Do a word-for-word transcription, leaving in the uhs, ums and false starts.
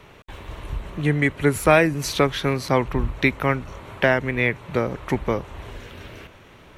Give me precise instructions how to decontaminate the trooper.